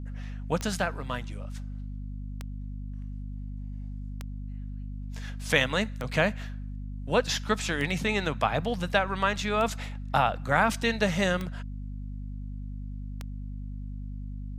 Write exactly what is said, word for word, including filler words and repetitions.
What does that remind you of? Family, okay. What scripture, anything in the Bible that that reminds you of? Uh, graft into him.